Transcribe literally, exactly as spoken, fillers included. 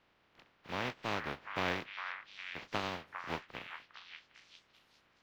My father fights the town workers.